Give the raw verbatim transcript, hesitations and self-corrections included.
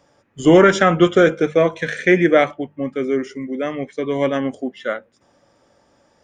ظهرشم دوتا اتفاق که خیلی وقت بود منتظرشون بودم افتاد و حالمو خوب کرد.